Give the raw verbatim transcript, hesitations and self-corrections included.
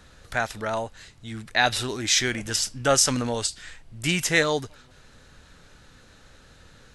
Path Rel, you absolutely should. He just does some of the most detailed